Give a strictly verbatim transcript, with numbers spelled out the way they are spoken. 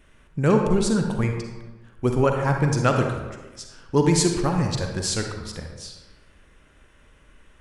No person acquainted with what happens in other countries will be surprised at this circumstance.